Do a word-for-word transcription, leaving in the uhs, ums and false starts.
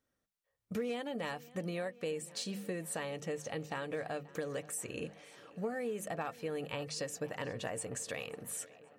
Brianna Neff, the New York-based chief food scientist and founder of Brelixi, worries about feeling anxious with energizing strains.